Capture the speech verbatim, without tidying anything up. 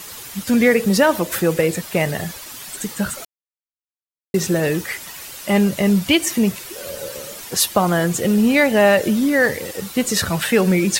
toen leerde ik mezelf ook veel beter kennen. Dat ik dacht, oh, dit is leuk. En, en dit vind ik uh, spannend. En hier, uh, hier, dit is gewoon veel meer iets